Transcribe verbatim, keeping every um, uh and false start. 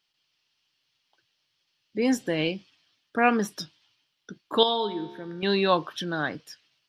Wednesday promised to call you from New York tonight.